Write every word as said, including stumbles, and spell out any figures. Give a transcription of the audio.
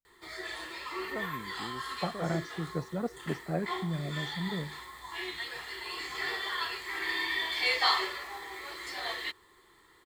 Pak Raffi Puskesmas представит Генеральной Ассамблее.